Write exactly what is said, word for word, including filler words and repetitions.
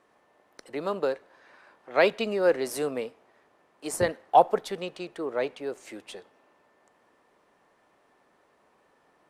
Remember, writing your resume is an opportunity to write your future.